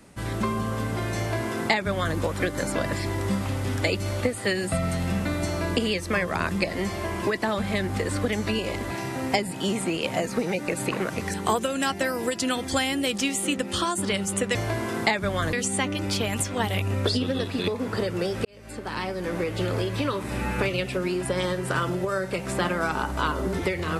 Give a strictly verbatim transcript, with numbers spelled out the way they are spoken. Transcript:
ever want to go through this with. Like, this is, he is my rock, and without him, this wouldn't be as easy as we make it seem like. Although not their original plan, they do see the positives to their, everyone. their second chance wedding. Even the people who couldn't make it to the island originally, you know, financial reasons, um, work, et cetera, um, they're now